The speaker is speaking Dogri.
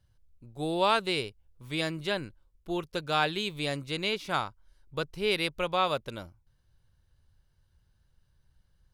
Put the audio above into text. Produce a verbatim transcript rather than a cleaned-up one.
गोवा दे व्यंजन पुर्तगाली व्यंजनें शा बथेरे प्रभावत न।